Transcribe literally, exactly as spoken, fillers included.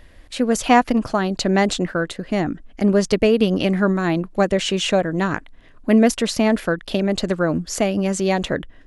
She was half inclined to mention her to him, and was debating in her mind whether she should or not, when Mister Sandford came into the room, saying as he entered,